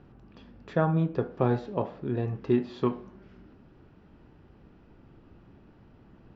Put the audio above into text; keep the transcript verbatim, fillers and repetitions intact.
Tell me the price of Lentil Soup